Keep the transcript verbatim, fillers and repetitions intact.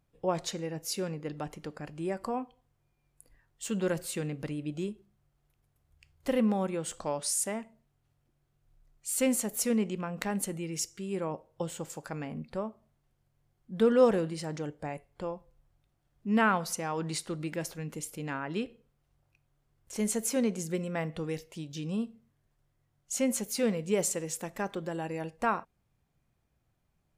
o accelerazioni del battito cardiaco, sudorazione e brividi, tremori o scosse, sensazione di mancanza di respiro o soffocamento, dolore o disagio al petto, nausea o disturbi gastrointestinali, sensazione di svenimento o vertigini, sensazione di essere staccato dalla realtà